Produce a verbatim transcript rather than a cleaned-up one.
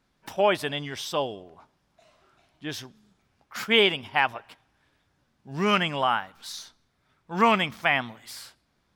poison in your soul, just creating havoc, ruining lives, ruining families.